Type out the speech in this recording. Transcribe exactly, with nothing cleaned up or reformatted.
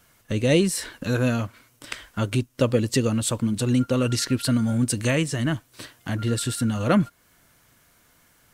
है गाइज गीत तपाईहरुले चेक गर्न सक्नुहुन्छ लिंक तल डिस्क्रिप्सनमा हुन्छ गाइज हैन ढिला सुस्ती नगरौं